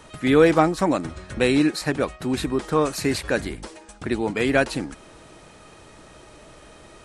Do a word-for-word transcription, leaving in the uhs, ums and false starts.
브이오에이 방송은 매일 새벽 두 시부터 세 시까지 그리고 매일 아침